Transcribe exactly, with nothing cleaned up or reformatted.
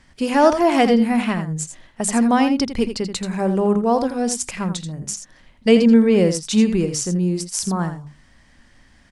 He held her head in her hands, as her mind depicted to her Lord Walderhurst's countenance, Lady Maria's dubious, amused smile.